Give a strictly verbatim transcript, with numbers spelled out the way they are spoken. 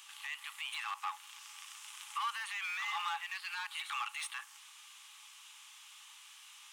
Enjopi i de la pau. Com home, és un artista.